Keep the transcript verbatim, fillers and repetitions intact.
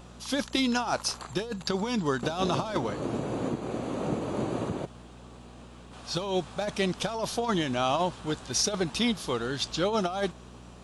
fifty knots, dead to windward down the highway. So back in California now with the seventeen footers, Joe and I